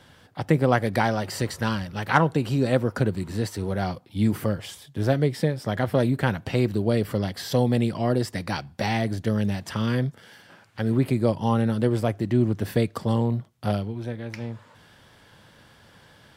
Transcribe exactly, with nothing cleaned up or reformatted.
I think of like a guy like six nine. Like, I don't think he ever could have existed without you first. Does that make sense? Like, I feel like you kind of paved the way for like so many artists that got bags during that time. I mean, we could go on and on. There was like the dude with the fake clone. Uh, what was that guy's name?